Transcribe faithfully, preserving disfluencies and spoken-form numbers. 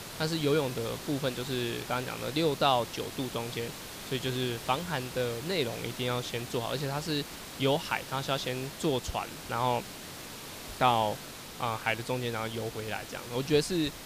但是游泳的部分就是刚刚讲的六到九度中间，所以就是防寒的内容一定要先做好，而且它是有海，它是要先坐船，然后到啊、呃、海的中间，然后游回来这样。我觉得是